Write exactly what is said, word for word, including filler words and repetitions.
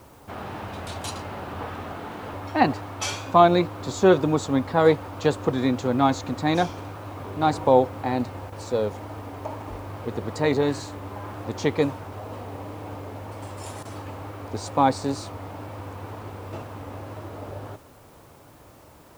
And finally, to serve the mussel curry, just put it into a nice container, nice bowl, and serve with the potatoes, the chicken, the spices,